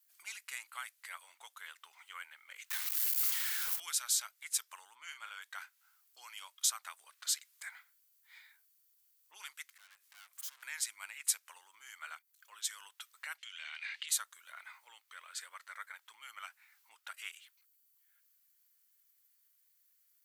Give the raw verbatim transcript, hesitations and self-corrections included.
Melkein kaikkea on kokeiltu jo ennen meitä. U S A:ssa itsepalvelumyymälöitä on jo sata vuotta sitten. Luulin pitkään, että Suomen ensimmäinen itsepalvelumyymälä olisi ollut Käpylään, Kisakylään, olympialaisia varten rakennettu myymälä, mutta ei.